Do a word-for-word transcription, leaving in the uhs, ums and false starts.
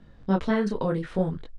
My plans were already formed.